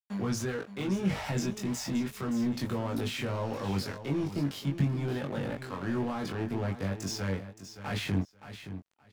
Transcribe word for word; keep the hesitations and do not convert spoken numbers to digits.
Was there any hesitancy from you to go on the show, or was there anything keeping you in Atlanta career-wise or anything like that to say, I shouldn't, I shouldn't,